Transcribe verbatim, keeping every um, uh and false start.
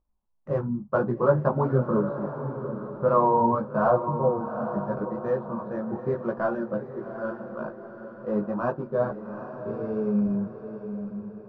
En particular está muy bien producido, pero está como que se repite eso, no sé, en Búsqueda Implacable me parece que tiene una misma eh, temática. eh,